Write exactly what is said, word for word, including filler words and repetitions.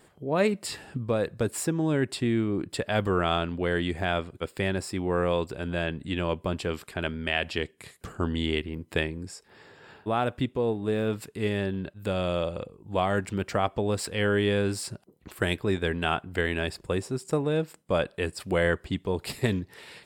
quite, but but similar to to Eberron, where you have a fantasy world and then, you know, a bunch of kind of magic permeating things. A lot of people live in the large metropolis areas. Frankly, they're not very nice places to live, but it's where people can